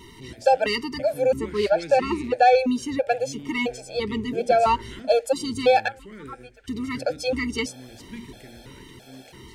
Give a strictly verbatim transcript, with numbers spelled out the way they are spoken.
Dobra, ja do tego wrócę, ponieważ teraz wydaje mi się, że będę się kręcić i nie będę wiedziała, co się dzieje, a nie przedłużać odcinka gdzieś